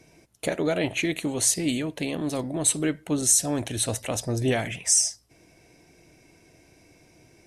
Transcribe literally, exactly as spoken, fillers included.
Quero garantir que você e eu tenhamos alguma sobreposição entre suas próximas viagens.